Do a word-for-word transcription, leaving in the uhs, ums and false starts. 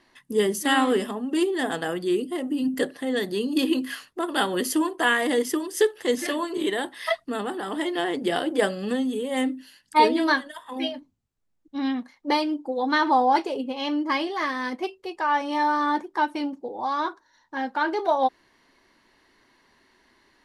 Về sau thì không biết là đạo diễn hay biên kịch hay là diễn viên bắt đầu rồi xuống tay hay xuống sức hay xuống gì đó, mà bắt đầu thấy nó dở dần nữa vậy em, Ê, kiểu nhưng giống như mà nó không. phim ừ, bên của Marvel á chị thì em thấy là thích cái coi ờ, thích coi phim của ờ, có cái bộ